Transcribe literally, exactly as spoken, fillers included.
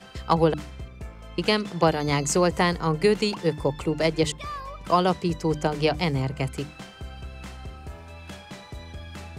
ahol igen, Baranyák Zoltán, a Gödi Ökoklub Egyesület alapító tagja, energetik.